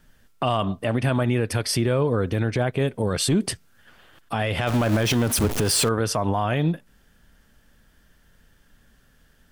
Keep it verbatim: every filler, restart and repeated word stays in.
Um, every time I need a tuxedo or a dinner jacket or a suit, I have my measurements with this service online.